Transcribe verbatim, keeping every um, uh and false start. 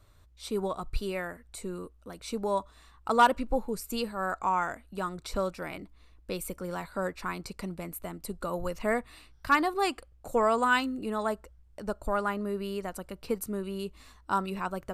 she will appear to, like, she will, a lot of people who see her are young children, basically, like her trying to convince them to go with her. Kind of like Coraline, you know, like the Coraline movie, that's like a kid's movie. Um, you have like the